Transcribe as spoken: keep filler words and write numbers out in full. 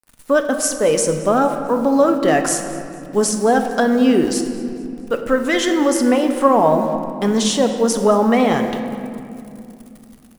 foot of space above or below decks was left unused, but provision was made for all, and the ship was well manned.